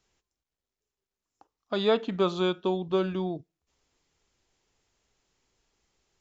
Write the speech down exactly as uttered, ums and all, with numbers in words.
а я тебя за это удалю